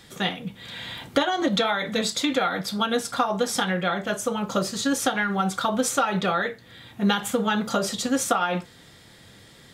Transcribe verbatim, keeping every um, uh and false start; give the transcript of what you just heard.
thing. Then on the dart, there's two darts. One is called the center dart. That's the one closest to the center, and one's called the side dart, and that's the one closer to the side.